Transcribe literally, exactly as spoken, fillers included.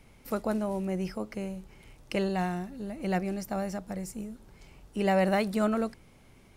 Fue cuando me dijo que, que la, la, el avión estaba desaparecido. Y la verdad yo no lo